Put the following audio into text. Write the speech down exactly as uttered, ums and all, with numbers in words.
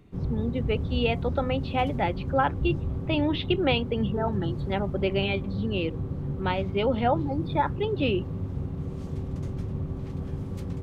esse mundo e ver que é totalmente realidade. Claro que tem uns que mentem realmente, né, pra poder ganhar dinheiro. Mas eu realmente aprendi.